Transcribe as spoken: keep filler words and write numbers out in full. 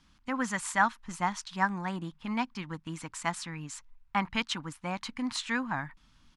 There was a self-possessed young lady connected with these accessories, and Pitcher was there to construe her.